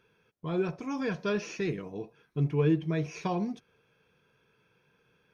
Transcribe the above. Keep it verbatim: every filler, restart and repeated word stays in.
Mae adroddiadau lleol yn dweud mai llond